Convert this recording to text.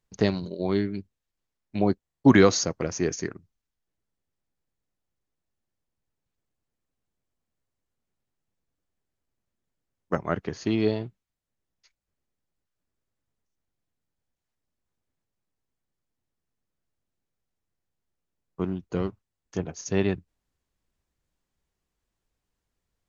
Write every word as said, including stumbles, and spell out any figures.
de muy, muy curiosa, por así decirlo. Vamos a ver qué sigue. Bulldog de la serie.